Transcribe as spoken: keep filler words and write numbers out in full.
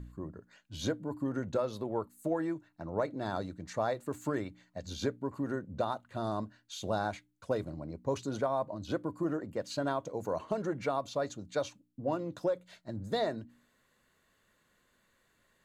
ZipRecruiter. ZipRecruiter does the work for you, and right now you can try it for free at ZipRecruiter.com slash Klavan. When you post a job on ZipRecruiter, it gets sent out to over one hundred job sites with just one click, and then